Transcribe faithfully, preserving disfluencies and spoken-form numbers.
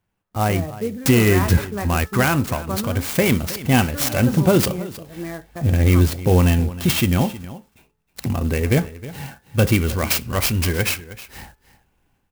I did. My grandfather was quite a famous pianist and composer. You know, he was born in Chisinau, Moldavia, but he was Russian, Russian Jewish.